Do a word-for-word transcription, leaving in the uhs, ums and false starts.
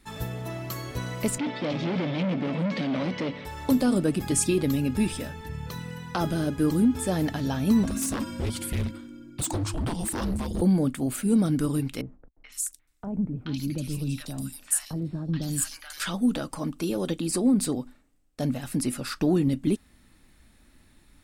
Es gibt ja jede Menge berühmter Leute und darüber gibt es jede Menge Bücher. Aber berühmt sein allein, das sagt nicht viel. Es kommt schon darauf an, warum und wofür man berühmt ist. Eigentlich will jeder berühmt sein. Alle sagen dann, schau, da kommt der oder die so und so. Dann werfen sie verstohlene Blicke.